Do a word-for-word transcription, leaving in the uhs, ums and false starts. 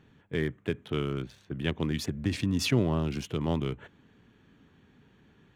Et peut-être, heu, c'est bien qu'on ait eu cette définition, hein, justement de